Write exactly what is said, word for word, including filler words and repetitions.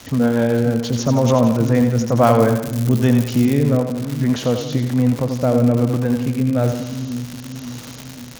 czy samorządy zainwestowały w budynki. No, w większości gmin powstały nowe budynki gimnazjum.